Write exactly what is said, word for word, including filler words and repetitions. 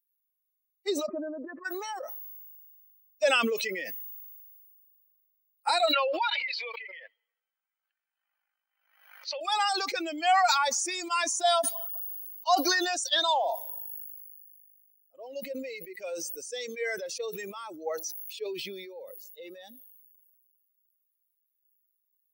He's looking in a different mirror than I'm looking in. I don't know what he's looking in. So when I look in the mirror, I see myself, ugliness and all. Now don't look at me, because the same mirror that shows me my warts shows you yours. Amen?